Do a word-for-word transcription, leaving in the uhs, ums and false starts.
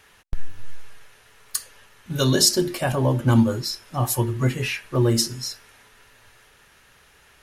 The listed catalogue numbers are for the British releases.